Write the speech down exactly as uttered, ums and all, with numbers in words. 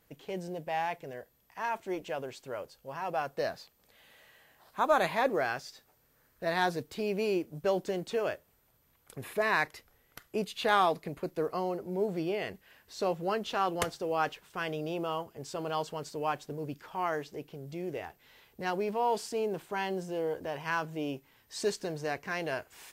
the kids in the back, and they're after each other's throats. Well, how about this? How about a headrest that has a T V built into it? In fact, each child can put their own movie in. So if one child wants to watch Finding Nemo and someone else wants to watch the movie Cars, they can do that. Now, we've all seen the friends that, are, that have the systems that kind of